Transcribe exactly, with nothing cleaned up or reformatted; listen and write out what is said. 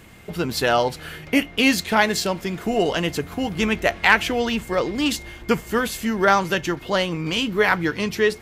themselves, it is kind of something cool, and it's a cool gimmick that actually, for at least the first few rounds that you're playing, may grab your interest,